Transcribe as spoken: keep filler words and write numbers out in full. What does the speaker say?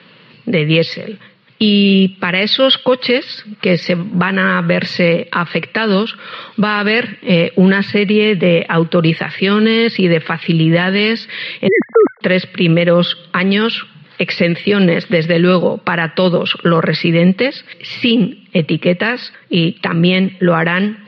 de diésel. Y para esos coches que se van a verse afectados va a haber eh, una serie de autorizaciones y de facilidades en los tres primeros años, exenciones desde luego para todos los residentes sin etiquetas, y también lo harán